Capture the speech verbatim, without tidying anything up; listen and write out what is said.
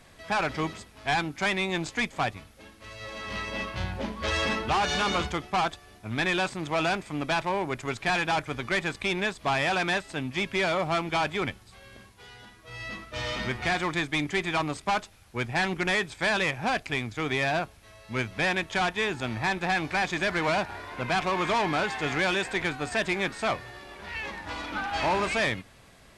paratroops, and training in street fighting. Large numbers took part, and many lessons were learnt from the battle, which was carried out with the greatest keenness by L M S and G P O Home Guard units, with casualties being treated on the spot, with hand grenades fairly hurtling through the air. With bayonet charges and hand-to-hand clashes everywhere, the battle was almost as realistic as the setting itself. All the same,